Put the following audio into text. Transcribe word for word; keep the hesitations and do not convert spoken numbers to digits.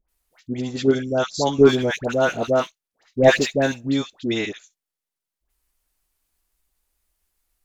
Birinci bölümden son bölüme kadar adam gerçekten büyük bir herif.